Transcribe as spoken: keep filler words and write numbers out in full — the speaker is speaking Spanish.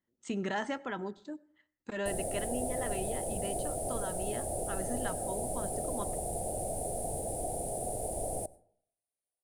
sin gracia para muchos, pero desde que era niña la veía y de hecho todavía a veces la pongo cuando estoy como